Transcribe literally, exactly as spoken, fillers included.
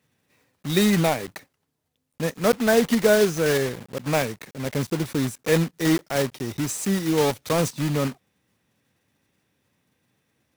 Lee Naik. Not Nike, guys, uh, but Naik. And I can spell it for you. It's N A I K. He's C E O of TransUnion